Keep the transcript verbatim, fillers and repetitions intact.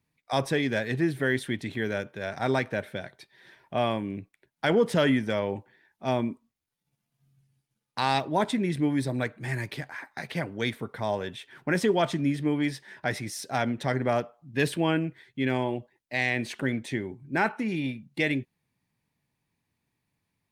I'll tell you that. It is very sweet to hear that that I like that fact. Um, I will tell you though, um uh, watching these movies, I'm like, man, I can't I can't wait for college. When I say watching these movies, I see s I'm talking about this one, you know, and Scream two. Not the getting